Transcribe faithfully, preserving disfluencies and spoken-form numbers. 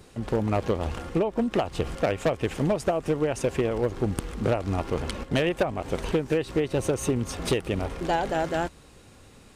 Un pom natural. Locul îmi place, da, e foarte frumos, dar trebuia să fie oricum brad natural. Meritam atât. Când treci pe aici să simți cetină. Da, da, da.